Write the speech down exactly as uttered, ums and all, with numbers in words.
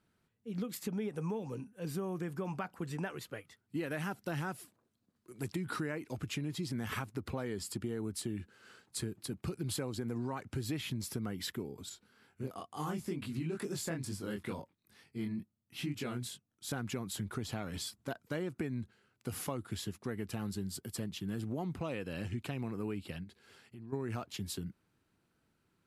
It looks to me at the moment as though they've gone backwards in that respect. Yeah, they have. They have. They do create opportunities, and they have the players to be able to to to put themselves in the right positions to make scores. I think if you look at the centres that they've got in Hugh Jones, Sam Johnson, Chris Harris, that they have been the focus of Gregor Townsend's attention. There's one player there who came on at the weekend in Rory Hutchinson.